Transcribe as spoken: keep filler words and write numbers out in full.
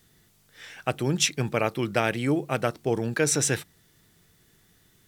Atunci împăratul Dariu a dat poruncă să se